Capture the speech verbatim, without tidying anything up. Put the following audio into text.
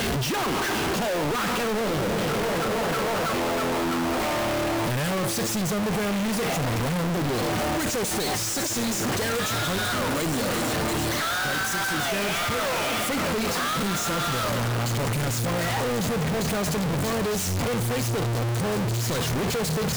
junk called rock and roll. An hour of sixties underground music from around the world. Retro Space, sixties Garage Punk Radio. sixties Garage Punk, Freak Beat, and Software. Podcast via all good podcasting providers on Facebook dot com slash Retro Space